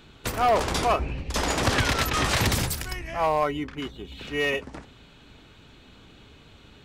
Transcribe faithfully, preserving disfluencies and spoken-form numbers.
Oh, fuck! Oh, you piece of shit!